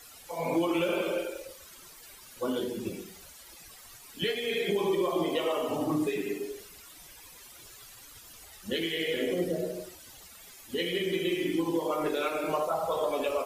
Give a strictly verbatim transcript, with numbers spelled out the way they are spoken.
comme góor la wala jigéen léegi góor di wax ni jabar bëggul sëy léegi-léegi dañ koy def léegi-léegi nga dégg góor boo xam ne danaan ma sax ko sama jabar